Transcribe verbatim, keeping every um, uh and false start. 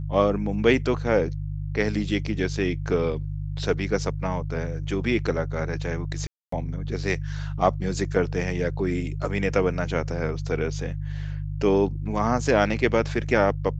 और मुंबई तो ख- कह लीजिए कि जैसे एक अ, सभी का सपना होता है, जो भी एक कलाकार है चाहे वो किसी फॉर्म में हो, जैसे आप म्यूजिक करते हैं या कोई अभिनेता बनना चाहता है उस तरह से। तो वहां से आने के बाद फिर क्या आप